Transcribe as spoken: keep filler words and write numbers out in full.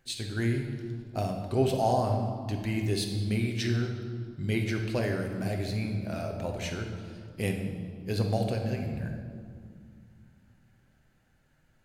degree, um, goes on to be this major, major player in a magazine uh, publisher and is a multimillionaire.